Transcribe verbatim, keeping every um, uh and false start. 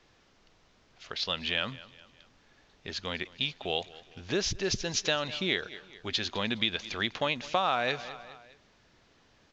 for Slim Jim is going to equal this distance down here, which is going to be the three point five